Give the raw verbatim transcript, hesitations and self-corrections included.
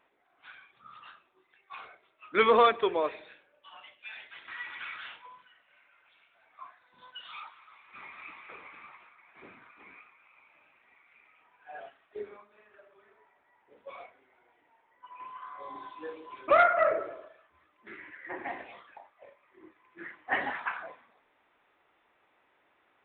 Lève un Thomas.